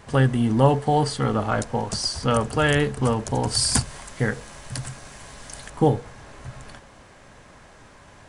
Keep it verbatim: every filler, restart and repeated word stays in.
play the low pulse or the high pulse. So play low pulse here. Cool.